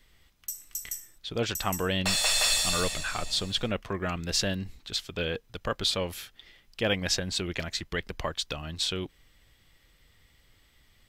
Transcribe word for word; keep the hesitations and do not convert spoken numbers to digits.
So there's a tambourine on our open hat. So I'm just going to program this in just for the, the purpose of getting this in so we can actually break the parts down. So